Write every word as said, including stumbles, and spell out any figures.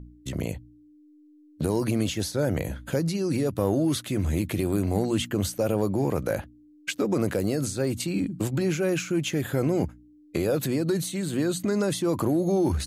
людьми. Долгими часами ходил я по узким и кривым улочкам старого города, чтобы, наконец, зайти в ближайшую чайхану и отведать известный на всю округу